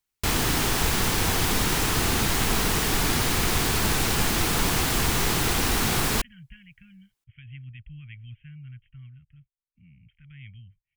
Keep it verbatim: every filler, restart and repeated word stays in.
Vous faisiez vos dépôts avec vos scènes dans la petite enveloppe, là? Hmm, c'était bien beau.